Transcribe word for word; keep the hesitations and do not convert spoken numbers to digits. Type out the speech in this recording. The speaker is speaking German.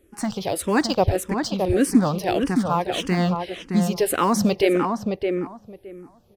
Tatsächlich aus heutiger Perspektive müssen wir uns ja auch die Frage stellen, wie sieht es aus mit dem